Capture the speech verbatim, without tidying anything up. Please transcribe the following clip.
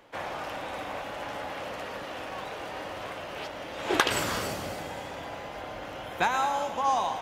Foul ball.